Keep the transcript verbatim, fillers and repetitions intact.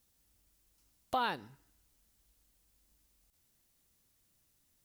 半